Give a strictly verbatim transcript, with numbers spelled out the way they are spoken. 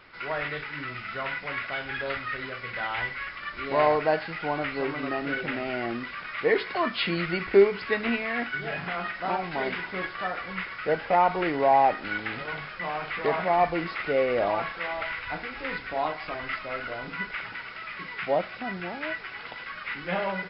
What, and if you jump when Simon doesn't say you have to die? Yeah. Well, that's just one of those Someone many commands. There's still cheesy poops in here? Yeah. Oh my. They're probably rotten. Oh, They're probably stale. I think there's bots on Stardom. What's on what? No.